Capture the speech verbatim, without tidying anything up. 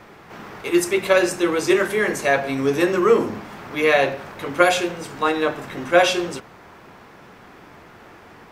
It is because there was interference happening within the room. We had compressions lining up with compressions.